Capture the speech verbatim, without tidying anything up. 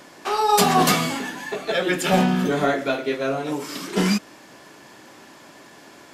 Oh. Every time. Your heart about to give out on you.